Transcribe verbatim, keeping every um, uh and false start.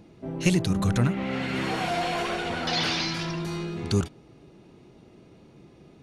हेले दुर्घटना